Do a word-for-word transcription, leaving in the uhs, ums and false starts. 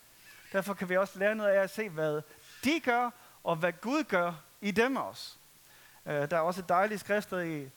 Derfor kan vi også lære noget af at se, hvad de gør, og hvad Gud gør i dem også. Der er også et dejligt skrift i